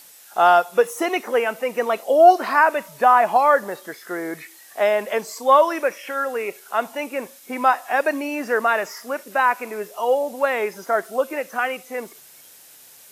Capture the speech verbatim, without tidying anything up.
Uh, but cynically, I'm thinking like old habits die hard, Mister Scrooge. And and slowly but surely, I'm thinking he might Ebenezer might have slipped back into his old ways and starts looking at Tiny Tim's